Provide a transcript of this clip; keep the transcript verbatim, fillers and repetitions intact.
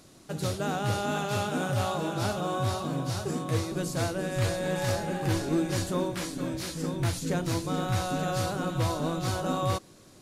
ای به سر کوی تو مسکن و مبا مرا